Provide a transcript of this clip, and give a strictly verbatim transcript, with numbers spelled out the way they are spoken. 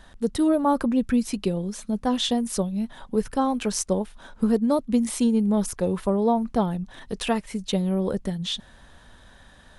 The two remarkably pretty girls, Natasha and Sonia, with Count Rostov, who had not been seen in Moscow for a long time, attracted general attention.